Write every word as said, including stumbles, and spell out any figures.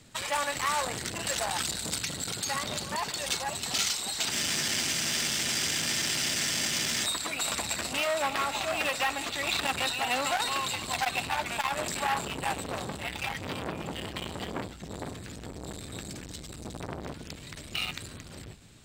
Down an alley to the back. Standing left and right. Here, I'll now show you a demonstration of this maneuver. If I can have silence while he does so.